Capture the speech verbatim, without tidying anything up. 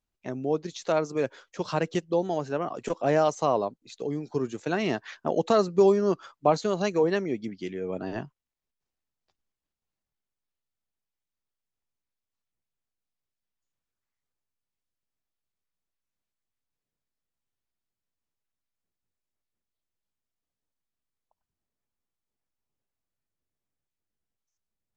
Yani Modric tarzı böyle çok hareketli olmaması rağmen çok ayağı sağlam. İşte oyun kurucu falan ya. Yani o tarz bir oyunu Barcelona sanki oynamıyor gibi geliyor bana ya.